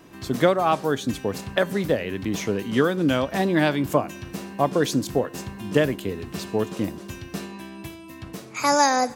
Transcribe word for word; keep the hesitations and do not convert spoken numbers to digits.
So go to Operation Sports every day to be sure that you're in the know and you're having fun. Operation Sports, dedicated to sports gaming. Hello,